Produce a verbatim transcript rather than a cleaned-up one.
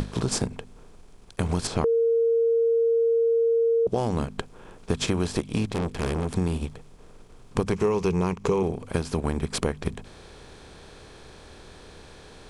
listened, and was sorry. Walnut that she was the eating time of need. But the girl did not go as the wind expected.